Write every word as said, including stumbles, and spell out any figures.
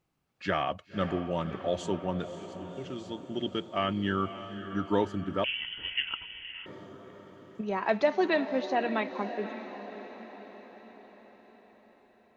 job, number one, but also one that pushes a little bit on your your growth and development. Yeah, I've definitely been pushed out of my comfort